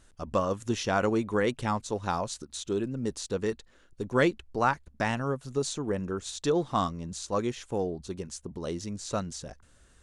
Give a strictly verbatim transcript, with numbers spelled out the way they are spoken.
Above the shadowy gray council house that stood in the midst of it, the great black banner of the surrender still hung in sluggish folds against the blazing sunset.